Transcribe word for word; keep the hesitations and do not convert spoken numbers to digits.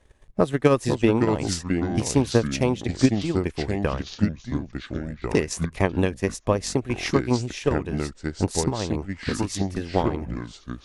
As regards his being nice, he seems to have changed a good deal before he died. This the Count noticed by simply shrugging his shoulders and smiling as he sipped his wine.